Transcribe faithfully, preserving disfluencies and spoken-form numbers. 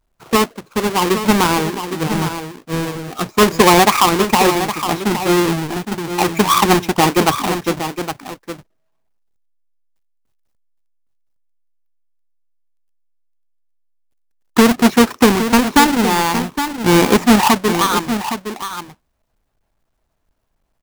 تقعد تتفرّج عليها مع يعني آآ أطفال صغيّرة حواليك عادي ما تبقاش متضايق أو في حاجة مش هتعجبك أو مش هتعجبك أو كده. تركي شُفت مسلسل آآ اسمه الحب الأعمى.